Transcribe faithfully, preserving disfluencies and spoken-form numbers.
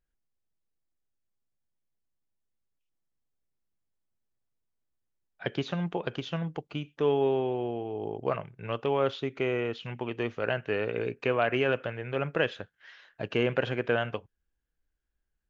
Aquí son un po- aquí son un poquito, bueno, no te voy a decir que son un poquito diferentes, eh, que varía dependiendo de la empresa. Aquí hay empresas que te dan dos.